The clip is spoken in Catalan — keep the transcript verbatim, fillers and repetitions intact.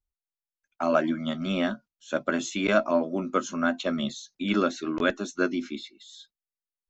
A la llunyania s'aprecia algun personatge més i les siluetes d'edificis.